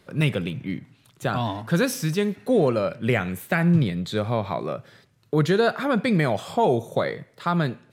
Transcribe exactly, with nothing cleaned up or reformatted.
那个领域，这样。哦、可是时间过了两三年之后，好了，我觉得他们并没有后悔他们